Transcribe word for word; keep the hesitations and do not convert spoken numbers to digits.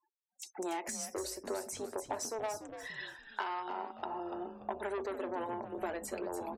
nějak s tou situací popasovat a, a opravdu to trvalo velice dlouho.